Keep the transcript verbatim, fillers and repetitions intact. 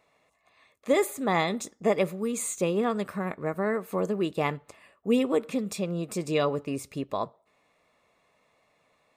This meant that if we stayed on the Current River for the weekend, we would continue to deal with these people.